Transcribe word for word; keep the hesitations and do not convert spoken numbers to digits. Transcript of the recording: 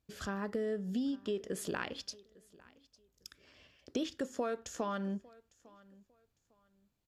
Frage, wie geht es leicht? Dicht gefolgt von